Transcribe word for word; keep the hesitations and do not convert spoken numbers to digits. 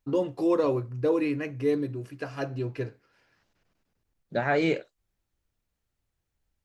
عندهم كوره والدوري هناك جامد وفي تحدي وكده. ده حقيقة.